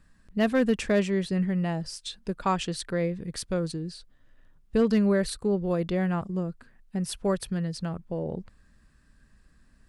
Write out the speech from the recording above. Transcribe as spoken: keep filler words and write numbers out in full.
Never the treasures in her nest the cautious grave exposes, building where schoolboy dare not look, and sportsman is not bold.